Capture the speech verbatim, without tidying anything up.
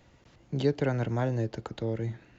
гетеронормальный это который